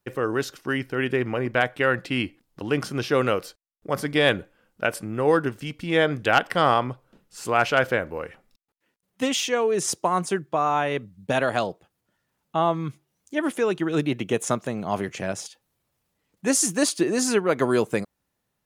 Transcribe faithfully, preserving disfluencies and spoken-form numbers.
for a risk-free thirty-day money-back guarantee. The link's in the show notes. Once again, that's nordvpn.com slash ifanboy. This show is sponsored by BetterHelp. Um, you ever feel like you really need to get something off your chest? This is this this is a, like a real thing.